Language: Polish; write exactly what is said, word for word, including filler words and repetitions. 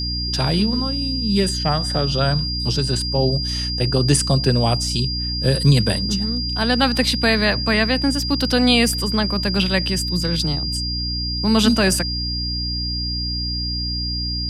czaił, no i jest szansa, że może zespołu tego dyskontynuacji nie będzie. Mhm. Ale nawet jak się pojawia, pojawia ten zespół, to to nie jest oznaką tego, że lek jest uzależniający. Bo może to jest